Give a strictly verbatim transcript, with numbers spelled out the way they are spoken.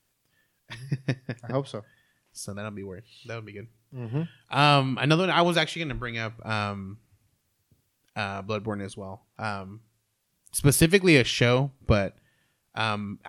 Mm-hmm. I hope so. So that'll be weird. That'll be good. Mm-hmm. Um, another one I was actually going to bring up um, uh, Bloodborne as well. Um, specifically a show, but um,